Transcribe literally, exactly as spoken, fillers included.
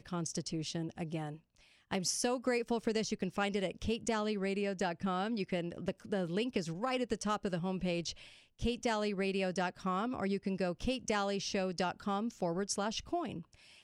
Constitution again. I'm so grateful for this. You can find it at kate dalley radio dot com. You can the, the link is right at the top of the homepage, kate dalley radio dot com, or you can go kate dalley show dot com forward slash coin.